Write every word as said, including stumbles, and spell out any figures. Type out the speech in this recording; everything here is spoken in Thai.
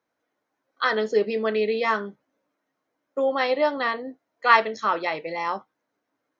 อ่านหนังสือพิมพ์วันนี้รึยังรู้มั้ยเรื่องนั้นกลายเป็นข่าวใหญ่ไปแล้ว